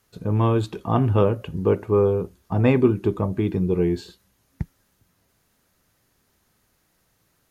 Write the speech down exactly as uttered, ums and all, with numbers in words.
emerged unhurt but were unable to compete in the race.